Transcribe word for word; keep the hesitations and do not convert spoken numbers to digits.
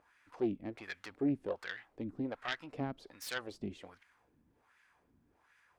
Complete. Empty the debris filter, then clean the parking caps and service station with